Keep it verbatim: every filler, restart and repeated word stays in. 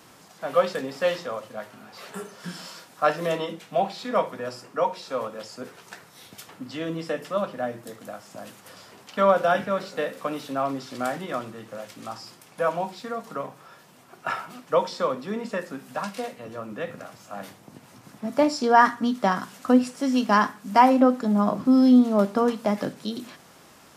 ご一緒に聖書を開きましょう。はじめに黙示録です。ろく章です。じゅうに節を開いてください。今日は代表して小西直美姉妹に読んでいただきます。では黙示録のろく章じゅうに節だけ読んでください。私は見た子羊が第六の封印を解いたとき、